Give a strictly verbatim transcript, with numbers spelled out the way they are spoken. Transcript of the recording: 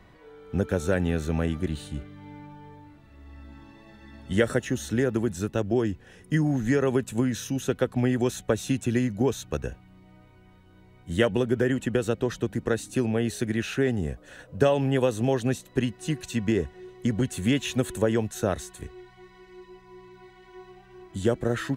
наказание за мои грехи. Я хочу следовать за Тобой и уверовать в Иисуса как моего Спасителя и Господа. Я благодарю Тебя за то, что Ты простил мои согрешения, дал мне возможность прийти к Тебе и быть вечно в Твоем Царстве. Я прошу